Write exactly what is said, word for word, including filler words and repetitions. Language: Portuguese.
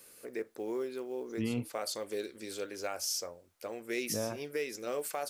Aí depois eu vou ver se eu Sim, faço uma ve- visualização. Então, vez é. sim, vez não, eu faço